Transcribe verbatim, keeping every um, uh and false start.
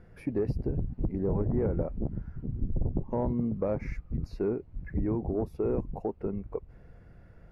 sud-est, il est relié à la Hornbachspitze puis au Grosser Krotenkopf.